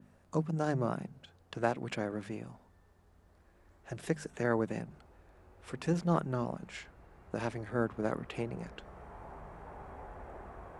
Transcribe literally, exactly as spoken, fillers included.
Open thy mind to that which I reveal, and fix it there within, for 'tis not knowledge, the having heard without retaining it,